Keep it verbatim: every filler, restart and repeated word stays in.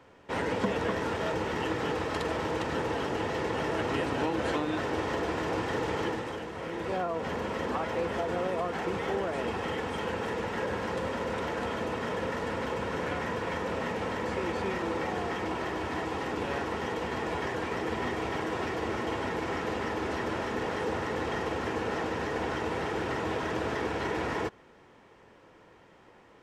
Bolts on it. There you go. Mach eight five L A R P four A.